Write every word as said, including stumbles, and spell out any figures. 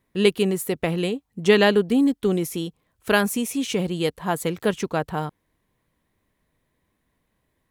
لیکن اس سے پہلے جلال الدین التونسی فرانسیسی شہریت حاصل کر چکا تھا ۔